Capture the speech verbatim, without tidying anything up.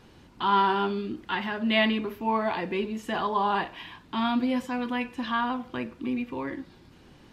Um, I have nanny before, I babysit a lot. Um, but yes, I would like to have like maybe four.